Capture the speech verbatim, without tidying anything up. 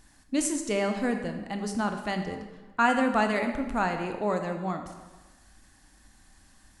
Missus Dale heard them and was not offended, either by their impropriety or their warmth.